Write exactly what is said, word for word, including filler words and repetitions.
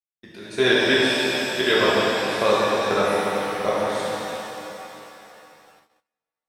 ikkagi see, et võiks kirja panna, saada teda kaks.